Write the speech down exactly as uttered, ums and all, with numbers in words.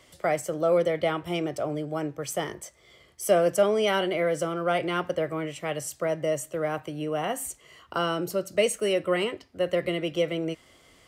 price to lower their down payment to only one percent. So it's only out in Arizona right now, but they're going to try to spread this throughout the U S Um, so it's basically a grant that they're going to be giving the